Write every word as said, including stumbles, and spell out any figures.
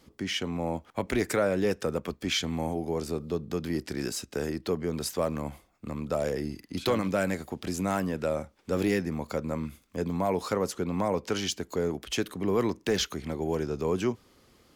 pišemo, pa prije kraja ljeta da potpišemo ugovor za do, do dvije tisuće tridesete i to bi onda stvarno nam daje i, i to nam daje nekako priznanje da, da vrijedimo kad nam jednu malu Hrvatsku, jedno malo tržište koje je u početku bilo vrlo teško ih nagovori da dođu.